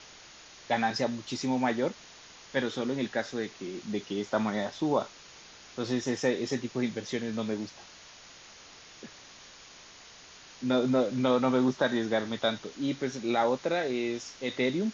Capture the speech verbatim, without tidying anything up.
ganancia muchísimo mayor, pero solo en el caso de que, de que esta moneda suba. Entonces ese, ese tipo de inversiones no me gusta. No, no, no, no me gusta arriesgarme tanto. Y pues la otra es Ethereum.